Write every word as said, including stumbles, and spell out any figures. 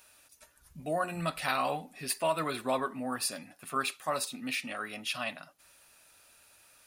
Born in Macau, his father was Robert Morrison, the first Protestant missionary in China.